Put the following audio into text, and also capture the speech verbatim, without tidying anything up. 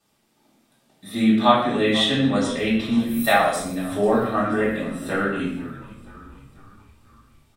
The population was eighteen thousand four hundred thirty.